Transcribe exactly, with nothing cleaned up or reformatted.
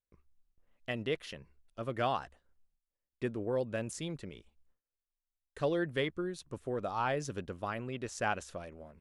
and diction of a god did the world then seem to me, colored vapors before the eyes of a divinely dissatisfied one.